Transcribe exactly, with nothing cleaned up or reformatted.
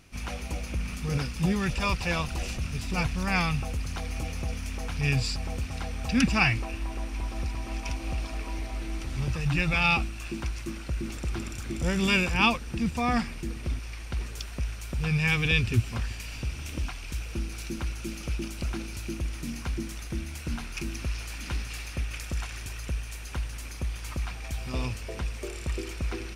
where the newer Telltale is flapping around is too tight. Let that jib out. Better let it out too far than have it in too far.